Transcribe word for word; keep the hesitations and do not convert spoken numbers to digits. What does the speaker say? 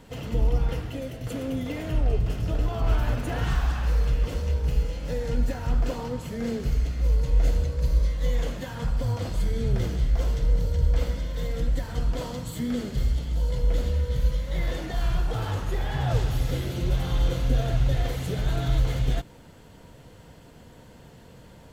The more I give to you, the more I die. And I want you. And I want you. And I want you. And I want you. You are the perfect time.